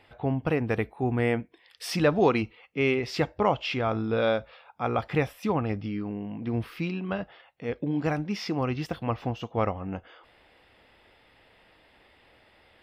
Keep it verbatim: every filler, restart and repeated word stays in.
comprendere come si lavori e si approcci al, alla creazione di un, di un film eh, un grandissimo regista come Alfonso Cuarón.